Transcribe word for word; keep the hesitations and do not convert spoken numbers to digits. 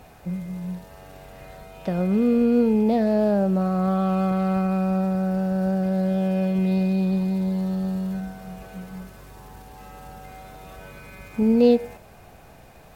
तं नमामि नित्यं